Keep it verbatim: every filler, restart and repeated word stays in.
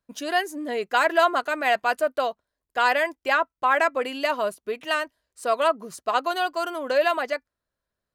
insurance न्हयकारलो म्हाका मेळपाचो तो, कारण त्या पाडा पडिल्ल्या हॉस्पिटलान सगळो घुसपागोंदोळ करून उडयलो म्हाज्या